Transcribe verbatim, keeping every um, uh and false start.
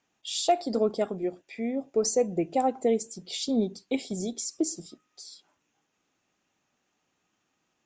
Chaque hydrocarbure pur possède des caractéristiques chimiques et physiques spécifiques.